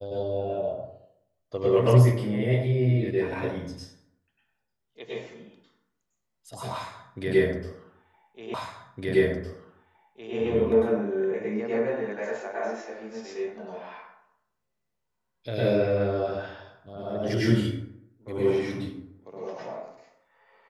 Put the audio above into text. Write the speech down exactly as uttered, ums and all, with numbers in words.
آه، طب الرمز الكيميائي للحديد. اف. صح، جامد. ايه. جامد. ايه هو ال- الجبل اللي أسس عليه سفينة سيدنا نوح؟ آه، آه، جودي. جبل برافو. جودي. برافو عليك.